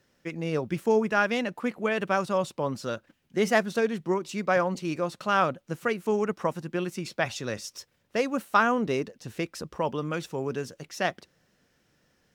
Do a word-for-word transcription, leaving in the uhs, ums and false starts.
Neil, before we dive in, a quick word about our sponsor. This episode is brought to you by Ontegos Cloud, the freight forwarder profitability specialists. They were founded to fix a problem most forwarders accept.